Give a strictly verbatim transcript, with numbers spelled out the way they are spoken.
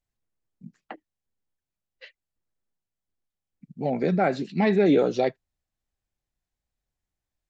Bom, verdade. Mas aí, ó, já